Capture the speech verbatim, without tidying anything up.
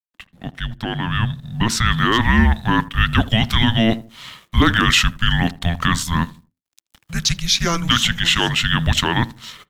Oké, utána nem beszélni erről, mert gyakorlatilag a legelső pillanattól kezdve Decsik is János. Decsik is János, igen, bocsánat.